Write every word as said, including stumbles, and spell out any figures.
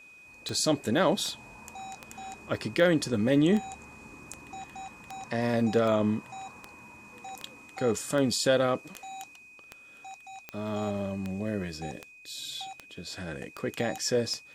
to something else, I could go into the menu and um, go phone setup. Um, where is it? Just had it. Quick access.